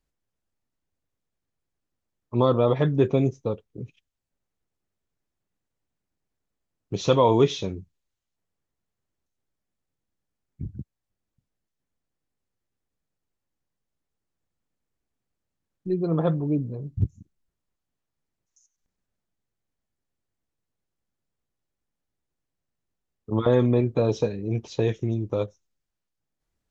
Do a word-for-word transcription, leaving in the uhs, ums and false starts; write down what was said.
مرة أنا بحب توني ستارك. مش شبهه وشا. ليه ده أنا بحبه جدا. المهم أنت شا... أنت شايف مين طيب؟